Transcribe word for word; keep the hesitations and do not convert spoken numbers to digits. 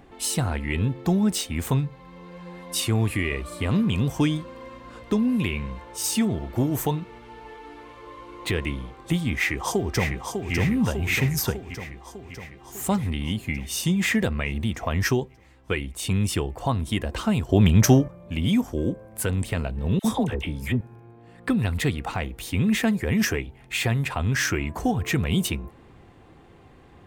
夏云多奇峰，秋月阳明辉，冬岭秀孤峰。这里历史厚重，人文深邃，范蠡与西施的美丽传说，为清秀旷逸的太湖明珠鹂湖增添了浓厚的底蕴，更让这一派平山远水、山长水阔之美景